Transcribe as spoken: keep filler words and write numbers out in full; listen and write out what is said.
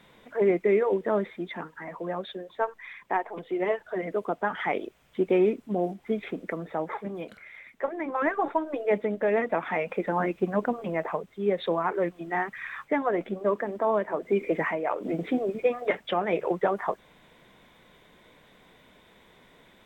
佢哋對於澳洲嘅市場係好有信心，但係同時咧，佢哋都覺得係自己冇之前咁受歡迎。咁另外一個方面嘅證據咧，就係、是、其實我哋見到今年嘅投資嘅數額裏面咧，即、就、係、是、我哋見到更多嘅投資其實係由原先已經入咗嚟澳洲投資。